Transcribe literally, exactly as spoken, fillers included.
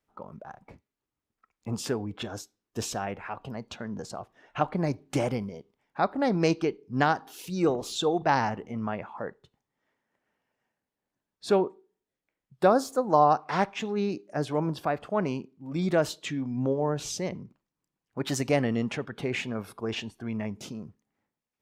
going back. And so we just decide, how can I turn this off? How can I deaden it? How can I make it not feel so bad in my heart? So does the law actually, as Romans five twenty, lead us to more sin? Which is, again, an interpretation of Galatians three nineteen.